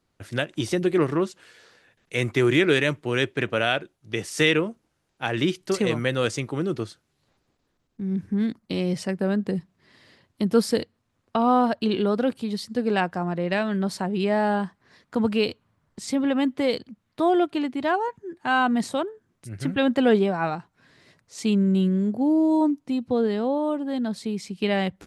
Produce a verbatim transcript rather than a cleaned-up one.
al final. Y siento que los rusos, en teoría, lo deberían poder preparar de cero a listo Sí, en po. menos de cinco minutos. Ujú, exactamente. Entonces, ah, y lo otro es que yo siento que la camarera no sabía, como que simplemente todo lo que le tiraban a Mesón, Ujú. simplemente lo llevaba, sin ningún tipo de orden o si siquiera